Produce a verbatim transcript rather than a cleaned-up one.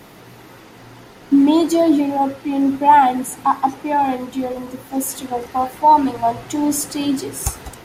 Major European bands are appearing during the festival, performing on two stages.